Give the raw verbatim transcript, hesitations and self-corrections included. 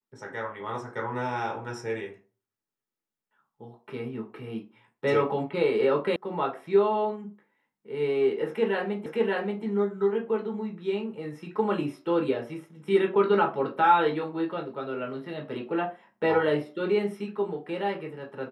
que sacaron, iban a sacar una, una serie. Ok, ok. Pero Sí. ¿con qué? Eh, ok, como acción. Eh, es que realmente, es que realmente no, no recuerdo muy bien en sí como la historia. Sí, sí, sí recuerdo la portada de John Wick cuando, cuando lo anuncian en película, pero la Ah, historia en sí como que era de que se trataba